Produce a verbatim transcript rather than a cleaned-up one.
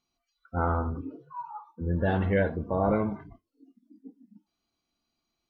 Um, and then down here at the bottom,